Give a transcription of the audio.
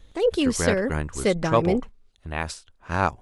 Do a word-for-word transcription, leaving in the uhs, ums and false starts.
Thank you, sir, said Diamond, and asked how.